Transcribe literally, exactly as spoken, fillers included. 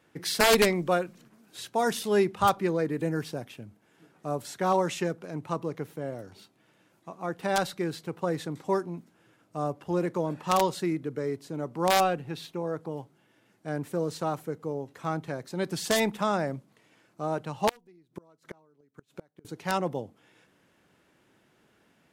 exciting but sparsely populated intersection of scholarship and public affairs. Our task is to place important uh, political and policy debates in a broad historical and philosophical context, and at the same time uh, to hold these broad scholarly perspectives accountable